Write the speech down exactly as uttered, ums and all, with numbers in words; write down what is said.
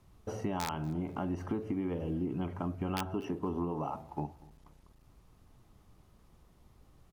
Per diversi anni a discreti livelli nel campionato cecoslovacco.